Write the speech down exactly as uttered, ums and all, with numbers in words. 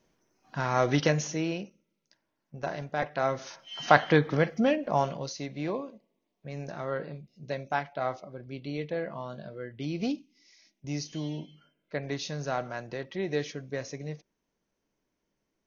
Uh, we can see the impact of factor commitment on O C B O, mean our the impact of our mediator on our D V. These two conditions are mandatory. There should be a significant